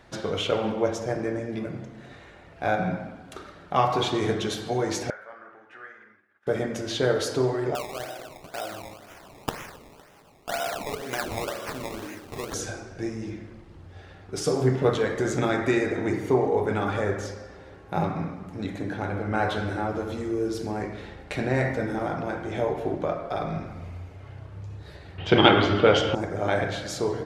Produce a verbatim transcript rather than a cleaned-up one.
It's got a show on the West End in England. Um, after she had just voiced her vulnerable dream, for him to share a story like that, um, uh, the the Solvi project is an idea that we thought of in our heads. Um, and you can kind of imagine how the viewers might connect and how that might be helpful, but um, tonight was the first night that I actually saw it.